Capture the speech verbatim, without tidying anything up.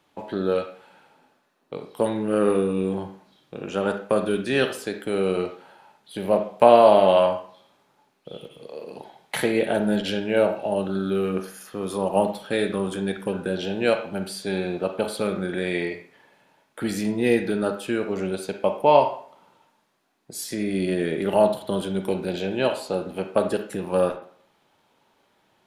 Euh, Comme euh, j'arrête pas de dire, c'est que tu vas pas créer un ingénieur en le faisant rentrer dans une école d'ingénieur, même si la personne elle est cuisinier de nature ou je ne sais pas quoi. Si euh, il rentre dans une école d'ingénieur, ça ne veut pas dire qu'il va